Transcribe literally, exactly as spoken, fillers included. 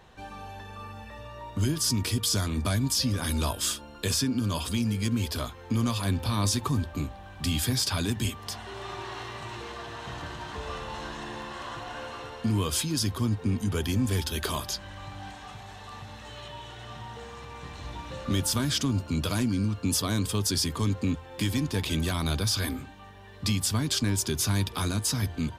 Wilson Kipsang beim Zieleinlauf. Es sind nur noch wenige Meter, nur noch ein paar Sekunden. Die Festhalle bebt. Nur vier Sekunden über dem Weltrekord. Mit zwei Stunden, drei Minuten, zweiundvierzig Sekunden gewinnt der Kenianer das Rennen. Die zweitschnellste Zeit aller Zeiten